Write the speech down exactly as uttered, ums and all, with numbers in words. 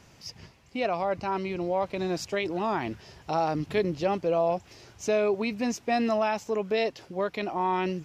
He had a hard time even walking in a straight line. Um, couldn't jump at all. So we've been spending the last little bit working on